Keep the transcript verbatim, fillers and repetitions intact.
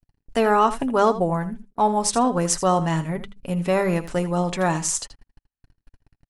They are often well-born, almost always well-mannered, invariably well-dressed.